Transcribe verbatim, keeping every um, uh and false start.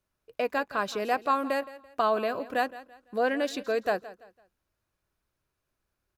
एका खाशेल्या पांवड्यार पावले उपरांत वर्ण शिकयतात.